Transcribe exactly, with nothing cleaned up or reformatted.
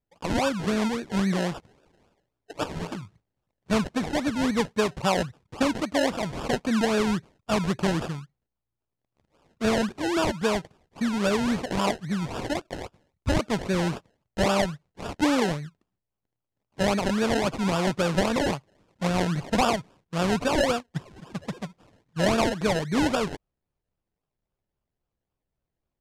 Alexander Ingalls, and specifically this book called Principles of Secondary Education. And in that book, he lays out the six purposes of schooling. And I'm going to let you know what those are. And, well, let me tell you, why don't you do those